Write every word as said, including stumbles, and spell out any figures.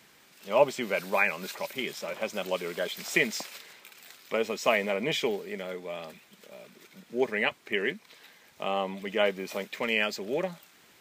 Now obviously we've had rain on this crop here, so it hasn't had a lot of irrigation since. But as I say, in that initial, you know, uh, uh, watering up period, um, we gave this, I think, twenty hours of water,